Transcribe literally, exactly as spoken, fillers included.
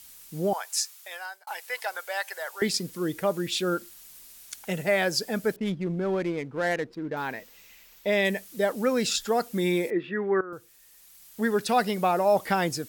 once. And on, I think on the back of that Racing for Recovery shirt, it has empathy, humility, and gratitude on it. And that really struck me as you were, we were talking about all kinds of